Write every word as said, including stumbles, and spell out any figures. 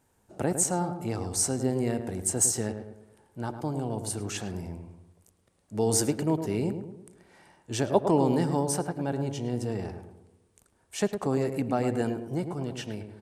Predsa jeho sedenie pri ceste naplnilo vzrušením. Bol zvyknutý, že okolo neho sa takmer nič nedeje. Všetko je iba jeden nekonečný